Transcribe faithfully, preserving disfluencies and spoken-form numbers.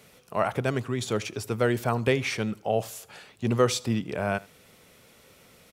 or academic research is the very foundation of university uh,